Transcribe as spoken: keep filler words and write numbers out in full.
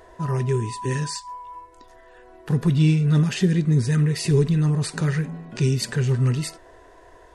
Радіо ес бі ес. Про події на наших рідних землях сьогодні нам розкаже київська журналістка